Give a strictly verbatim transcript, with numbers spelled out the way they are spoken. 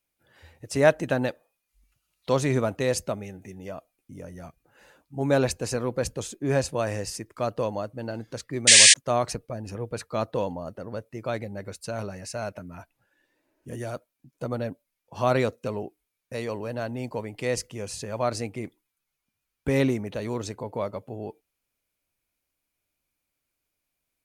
Et se jätti tänne tosi hyvän testamentin ja, ja, ja mun mielestä se rupesi tuossa yhdessä vaiheessa sitten katoamaan, että mennään nyt tässä kymmenen vuotta taaksepäin, niin se rupesi katoamaan, että ruvettiin kaiken näköistä sählää ja säätämään. Ja, ja tämmöinen harjoittelu ei ollut enää niin kovin keskiössä, ja varsinkin peli, mitä Jursi koko aika puhuu,